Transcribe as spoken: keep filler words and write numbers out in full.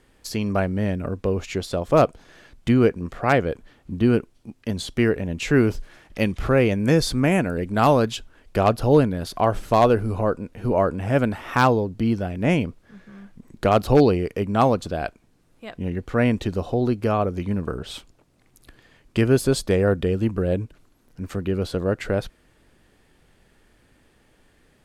seen by men or boast yourself up. Do it in private. Do it in spirit and in truth, and pray in this manner. Acknowledge God's holiness. Our Father who art in, who art in heaven, hallowed be thy name. Mm-hmm. God's holy. Acknowledge that. Yep. You know, you're praying to the holy God of the universe. Give us this day our daily bread, and forgive us of our trespasses.